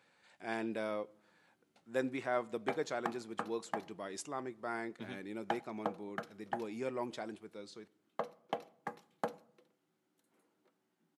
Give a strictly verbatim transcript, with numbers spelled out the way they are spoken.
And uh, then we have the bigger challenges which works with Dubai Islamic Bank, mm-hmm. and you know they come on board and they do a year-long challenge with us. So it